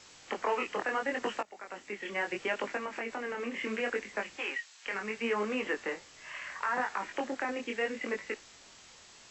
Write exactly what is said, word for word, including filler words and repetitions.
Το, πρόβλη... το θέμα δεν είναι πώς θα αποκαταστήσεις μια αδικία, το θέμα θα ήταν να μην συμβεί από της αρχής και να μην διαιωνίζεται. Άρα αυτό που κάνει η κυβέρνηση με τις